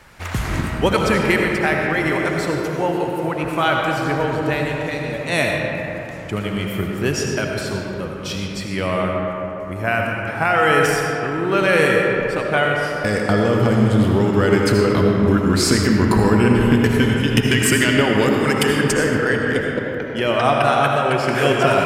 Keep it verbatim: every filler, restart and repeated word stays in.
Welcome to Gamertag Radio, episode twelve forty-five. This is your host, Danny Pena, and joining me for this episode of G T R, we have Paris Lilly. What's up, Paris? Hey, I love how you just rolled right into it. I'm, we're, we're syncing recording. Next thing I know, welcome to Gamertag Radio. Yo, I'm not, I'm not wasting no time.